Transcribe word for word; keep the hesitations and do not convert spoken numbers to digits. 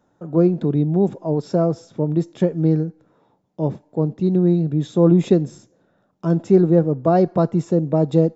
going to remove ourselves from this treadmill of continuing resolutions until we have a bipartisan budget